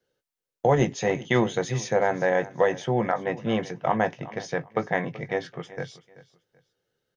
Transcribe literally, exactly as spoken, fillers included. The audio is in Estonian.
Politsei ei kiusa sisserändajaid, vaid suunab need inimesed ametlikesse põgenikekeskustesse.